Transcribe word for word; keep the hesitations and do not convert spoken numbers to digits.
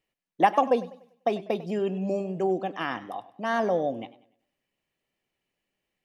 แล้วต้องไปไปไปยืนมุงดูกันอ่านเหรอหน้าโรงเนี่ย